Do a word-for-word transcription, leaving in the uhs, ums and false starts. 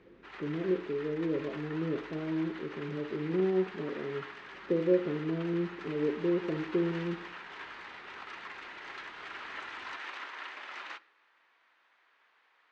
Finally, to worry about money at time. If I have enough, like uh, stable finance, I would do something.